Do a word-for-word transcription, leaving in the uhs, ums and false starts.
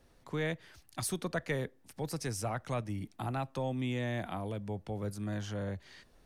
A sú to také v podstate základy anatómie, alebo povedzme, že